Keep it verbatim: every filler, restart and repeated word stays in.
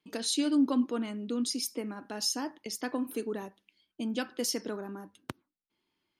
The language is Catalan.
La ubicació d'un component d'un sistema basat està configurat, en lloc de ser programat.